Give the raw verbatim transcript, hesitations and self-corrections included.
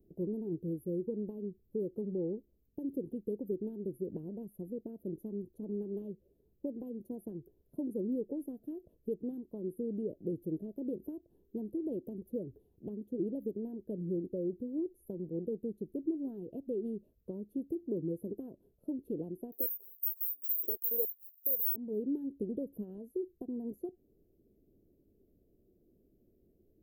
của Ngân hàng Thế giới World Bank vừa công bố, tăng trưởng kinh tế của Việt Nam được dự báo đạt sáu phẩy ba phần trăm trong năm nay. World Bank cho rằng không giống nhiều quốc gia khác, Việt Nam còn dư địa để triển khai các biện pháp nhằm thúc đẩy tăng trưởng. Đáng chú ý là Việt Nam cần hướng tới thu hút dòng vốn đầu tư trực tiếp nước ngoài F D I có tri thức đổi mới sáng tạo, không chỉ làm gia công mà phải chuyển giao công nghệ, từ đó mới mang tính đột phá giúp tăng năng suất.